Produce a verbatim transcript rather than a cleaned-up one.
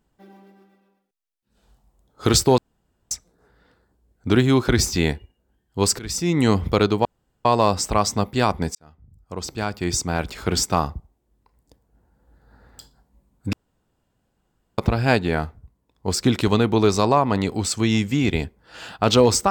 Христос. Дорогі у Христі, Воскресінню передувала Страсна П'ятниця, розп'яття і смерть Христа. Трагедія, оскільки вони були заламані у своїй вірі, адже останні